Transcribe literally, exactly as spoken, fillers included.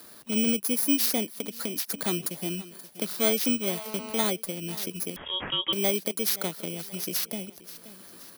When the magician sent for the prince to come to him, the frozen breath replied to the messenger, relayed the discovery of his escape.